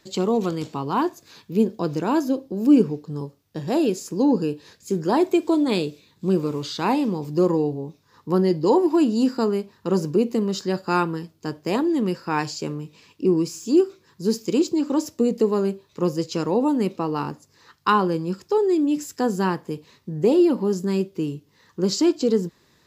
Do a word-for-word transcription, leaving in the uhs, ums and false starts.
Зачарований палац, він одразу вигукнув: «Гей, слуги, сідлайте коней, ми вирушаємо в дорогу». Вони довго їхали розбитими шляхами та темними хащами, і усіх зустрічних розпитували про зачарований палац, але ніхто не міг сказати, де його знайти. Лише через